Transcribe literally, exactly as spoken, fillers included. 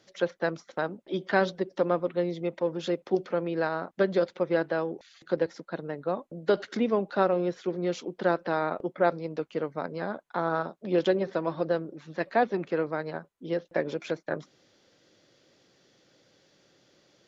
z przestępstwem i każdy, kto ma w organizmie powyżej pół promila, będzie odpowiadał kodeksu karnego. Dotkliwą karą jest również utrata uprawnień do kierowania, a jeżdżenie samochodem z zakazem kierowania jest także przestępstwem.